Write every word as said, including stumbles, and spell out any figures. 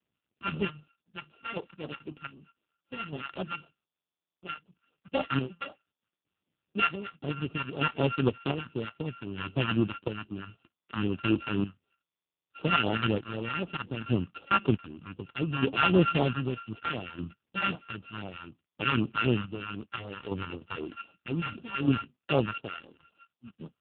Also, the phone for a person, I have to do the phone for you, person. I'm like, well, I have to come talking to you because I do all this time this time. It's like, I don't, I don't go all over the place. I use, I use all the time.